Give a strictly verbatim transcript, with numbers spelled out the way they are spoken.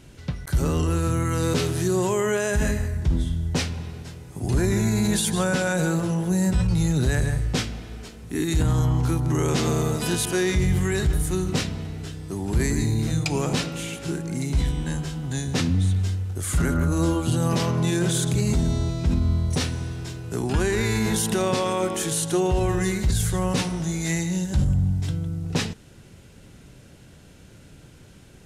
Color of your eyes, the way you smile when you laugh, your younger brother's favorite food, the way you watch the evening news, the freckles on your skin, the way you start your stories from the end.